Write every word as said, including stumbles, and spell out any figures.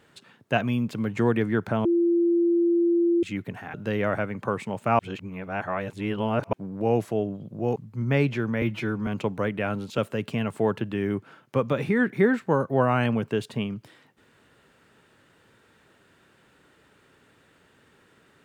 that means the majority of your penalties you can have. They are having personal fouls. You can have woeful, wo- major, major mental breakdowns and stuff they can't afford to do. But but here here's where, where I am with this team.